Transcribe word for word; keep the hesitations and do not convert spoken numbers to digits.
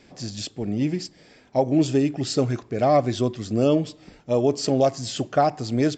disponíveis. Alguns veículos são recuperáveis, outros não, outros são lotes de sucatas mesmo,